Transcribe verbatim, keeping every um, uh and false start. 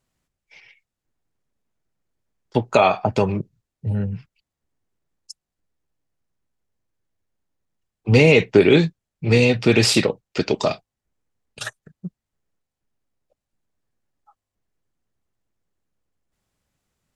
とか、あと、うん、メープルメープルシロップとか。